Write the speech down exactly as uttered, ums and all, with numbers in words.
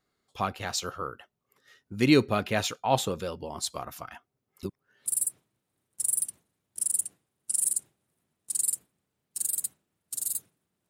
podcasts are heard. Video podcasts are also available on Spotify.